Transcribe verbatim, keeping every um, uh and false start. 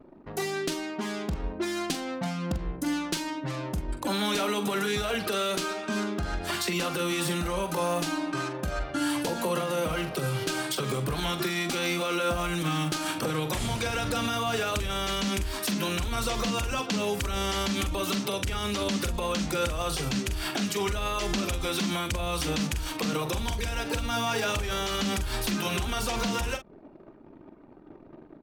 ¿Cómo diablos por olvidarte? Si ya te vi sin ropa, poco hora de arte. Sé que prometí que iba a alejarme, pero ¿cómo quieres que me vaya bien? Si tú no me sacas de la close friend, me paso toqueándote pa' ver qué haces. Enchulado puede que se me pase, pero ¿cómo quieres que me vaya bien? Si tú no me sacas de la